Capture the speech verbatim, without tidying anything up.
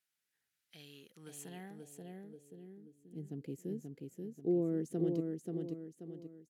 a listener, a listener, listener, in some cases, in some cases, or someone, or to, someone, or to, someone to.